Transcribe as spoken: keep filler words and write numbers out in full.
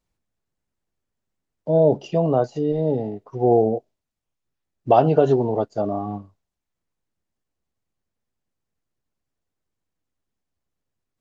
어, 기억나지? 그거 많이 가지고 놀았잖아.